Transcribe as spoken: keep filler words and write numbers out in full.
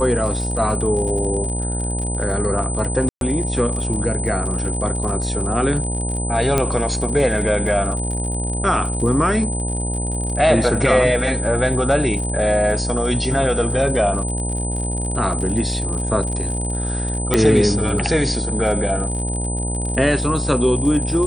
poi era stato eh, allora partendo all'inizio sul Gargano, c'è il parco nazionale. Ah, io lo conosco bene il Gargano. Ah, come mai? Eh, perché ven- vengo da lì, eh, sono originario del Gargano. Ah, bellissimo, infatti. Cosa e... hai visto? Cosa hai visto sul Gargano? Eh, sono stato due giorni